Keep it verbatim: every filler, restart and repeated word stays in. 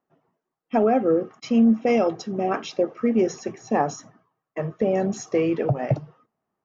However, the team failed to match their previous success and fans stayed away.